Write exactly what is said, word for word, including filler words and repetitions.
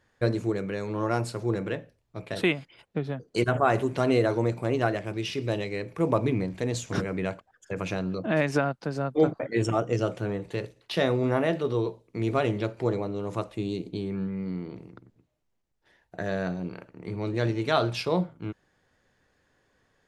di funebre, un'onoranza funebre, ok? Sì, sì, sì. E la fai tutta nera come qua in Italia, capisci bene che probabilmente nessuno capirà cosa stai facendo. Eh, esatto, esatto. Comunque, esa- esattamente. C'è un aneddoto, mi pare in Giappone, quando hanno fatto i, i, mm, eh, i mondiali di calcio,